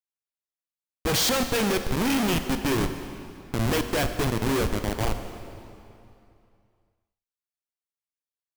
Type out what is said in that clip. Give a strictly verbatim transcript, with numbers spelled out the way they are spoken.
There's something that we need to do to make that thing real in our life.